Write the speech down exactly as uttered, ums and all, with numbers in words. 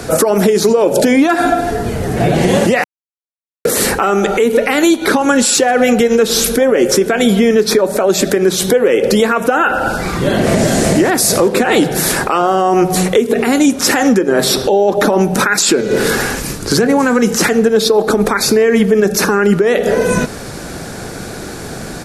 from his love, do you? Yeah. Um, if any common sharing in the Spirit, if any unity or fellowship in the Spirit, do you have that? Yes. Yes, okay. Um, if any tenderness or compassion. Does anyone have any tenderness or compassion here, even a tiny bit?